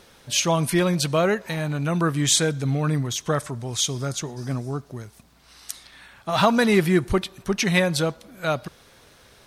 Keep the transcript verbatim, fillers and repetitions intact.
strong feelings about it, and a number of you said the morning was preferable, so that's what we're going to work with. Uh, how many of you, put put your hands up, uh,